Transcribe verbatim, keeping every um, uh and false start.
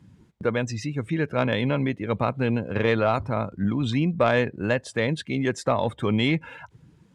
Da werden sich sicher viele dran erinnern, mit ihrer Partnerin Relata Lusin bei Let's Dance, gehen jetzt da auf Tournee.